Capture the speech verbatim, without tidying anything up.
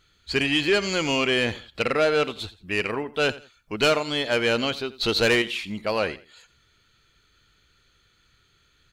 Средиземное море, траверс Бейрута, ударный авианосец «Цесаревич Николай».